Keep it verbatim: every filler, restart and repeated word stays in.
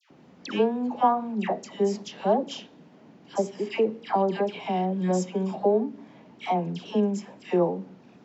Ling Kwang Baptist Church, Pacific Elder Care Nursing Home, and Kingsville.